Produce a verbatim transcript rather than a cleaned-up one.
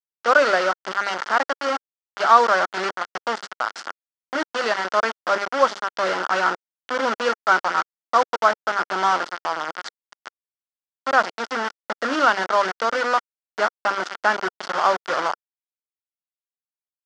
Torille johti Hämeen Kärkätie ja Aurajoki linnasta toisessa päässä. Nyt hiljainen tori toimi vuosisatojen ajan Turun vilkkaimpana kauppapaikkana ja maallisen palvelukeskuksena. Heräsi kysymys, että millainen rooli torilla ja tämmöisellä tämän tyyppisellä aukiololla